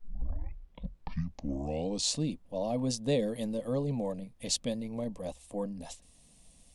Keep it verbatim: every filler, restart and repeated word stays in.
People were all asleep while I was there in the early morning, a spending my breath for nothing.